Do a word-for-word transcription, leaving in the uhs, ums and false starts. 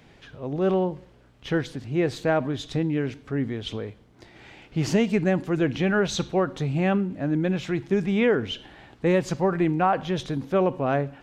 a little church that he established ten years previously. He's thanking them for their generous support to him and the ministry through the years. They had supported him not just in Philippi,